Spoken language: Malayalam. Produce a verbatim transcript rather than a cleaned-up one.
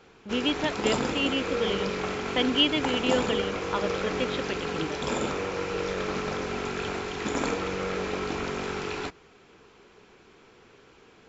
വിവിധ വെബ് സീരീസുകളിലും സംഗീത വീഡിയോകളിലും അവർ പ്രത്യക്ഷപ്പെട്ടിട്ടുണ്ട്.